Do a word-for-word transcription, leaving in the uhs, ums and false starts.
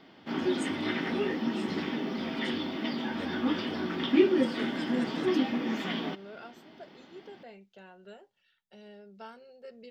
Değil mi? Evet, çok güzel oluyor. Aslında iyi de denk geldi. Eee, ben de